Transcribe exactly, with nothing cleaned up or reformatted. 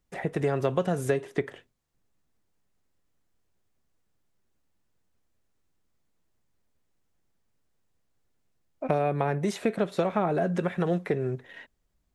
الحتة دي هنظبطها ازاي تفتكر؟ آه ما عنديش فكرة بصراحة، على قد ما احنا ممكن